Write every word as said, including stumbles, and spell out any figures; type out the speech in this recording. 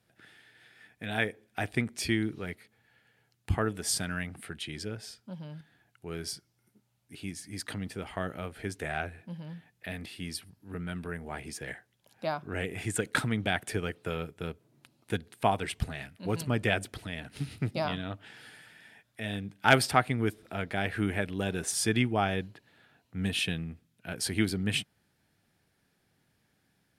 And I, I think too, like part of the centering for Jesus mm-hmm. was he's he's coming to the heart of his dad mm-hmm. and he's remembering why he's there. Yeah. Right. He's like coming back to like the the the father's plan. Mm-hmm. What's my dad's plan? Yeah. You know? And I was talking with a guy who had led a citywide mission. Uh, so he was a mission.